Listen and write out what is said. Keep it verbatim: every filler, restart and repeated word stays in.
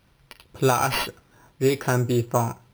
Plus, they can be found